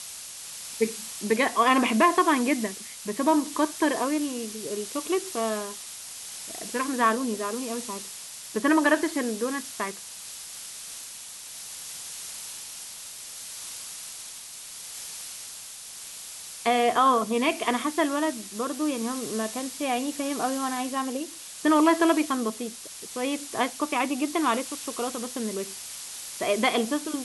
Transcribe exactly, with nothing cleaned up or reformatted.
بجد انا بحبها طبعا جدا، بس هو مكتر قوي ال- الشوكليت، ف بصراحه مزعلوني زعلوني قوي ساعتها. بس انا ما جربتش الدوناتس بتاعتهم. اه آه، هناك انا حاسه الولد برضو يعني هو ما كانش يعني فاهم قوي وانا عايزه اعمل ايه. بس انا والله طلبي كان بسيط، شويه ايس كوفي عادي جدا وعليه صوص شوكولاته بس من الوش. ده الصوص